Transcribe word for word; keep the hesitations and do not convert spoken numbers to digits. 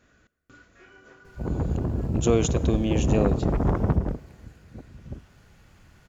джой что ты умеешь делать